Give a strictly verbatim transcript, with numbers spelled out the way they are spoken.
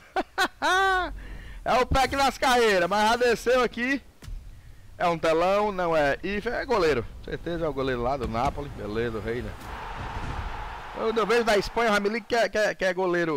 É o Peck nas carreiras, mas já desceu aqui. É um telão, não é if, é goleiro. Certeza é o goleiro lá do Napoli. Beleza, o rei, né? Eu, eu vejo da Espanha, o Ramilic que é, que, é, que é goleiro.